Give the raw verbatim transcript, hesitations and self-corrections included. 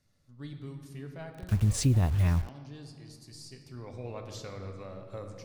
reboot Fear Factor. I can see that now. Challenges is to sit through a whole episode of uh, of